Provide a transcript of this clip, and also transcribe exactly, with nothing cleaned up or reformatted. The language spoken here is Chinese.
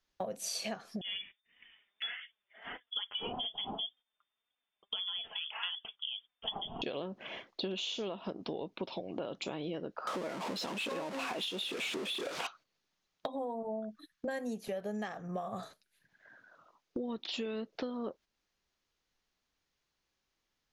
好强。学了就是试了很多不同的专业的课，然后想说要不还是学数学吧。哦，那你觉得难吗？我觉得